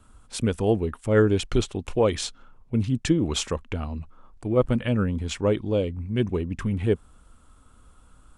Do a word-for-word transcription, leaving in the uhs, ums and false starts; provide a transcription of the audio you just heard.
Smith Oldwick fired his pistol twice when he too was struck down, the weapon entering his right leg midway between hip